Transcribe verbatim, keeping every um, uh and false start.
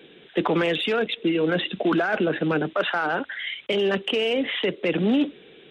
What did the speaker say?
de Comercio expidió una circular la semana pasada en la que se permite